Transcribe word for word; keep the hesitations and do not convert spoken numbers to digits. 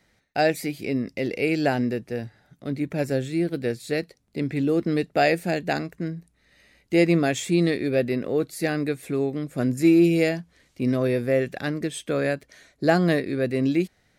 Als ich in L A landete und die Passagiere des Jet dem Piloten mit Beifall dankten, der die Maschine über den Ozean geflogen, von See her die neue Welt angesteuert, lange über den Licht